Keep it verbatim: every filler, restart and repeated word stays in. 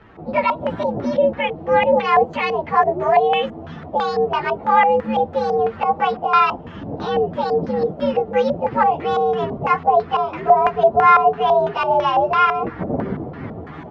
So like the same features for Florida when I was trying to call the lawyers, saying that my car was missing and stuff like that, and saying, can you sue the police department and stuff like that, blah, blah, blah, blah, blah, blah, blah.